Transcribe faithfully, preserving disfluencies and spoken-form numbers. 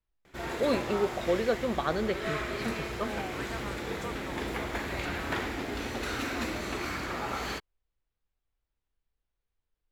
어, 이거 거리가 좀 많은데 괜찮겠어?